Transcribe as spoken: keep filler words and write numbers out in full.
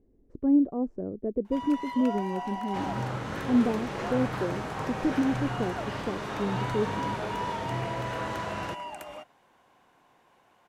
explained also that the business of moving was in hand, and that, therefore, he could not herself accept the invitation.